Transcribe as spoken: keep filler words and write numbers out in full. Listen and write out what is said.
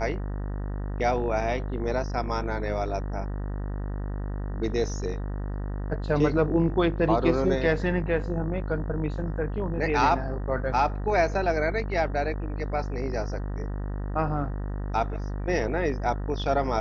भाई क्या हुआ है कि मेरा सामान आने वाला था विदेश से। अच्छा, ठीक। मतलब उनको एक और तरीके से उन्होंने कैसे न कैसे हमें कंफर्मेशन करके उन्हें नहीं, दे देना आप है वो प्रोडक्ट। आपको ऐसा लग रहा है ना कि आप डायरेक्ट उनके पास नहीं जा सकते। हाँ हाँ। आप इसमें है ना, इस- आपको शर्म आ